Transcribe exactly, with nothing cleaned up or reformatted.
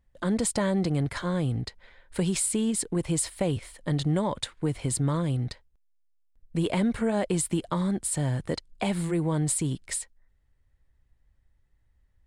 understanding and kind, for he sees with his faith and not with his mind. The emperor is the answer that everyone seeks.